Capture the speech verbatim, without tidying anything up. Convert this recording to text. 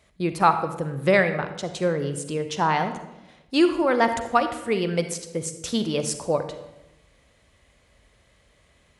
You talk of them very much at your ease, dear child, you who are left quite free amidst this tedious court.